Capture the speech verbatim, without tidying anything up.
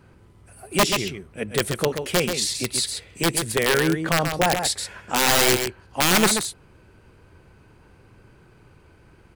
issue, a difficult case. It's it's very complex. I honestly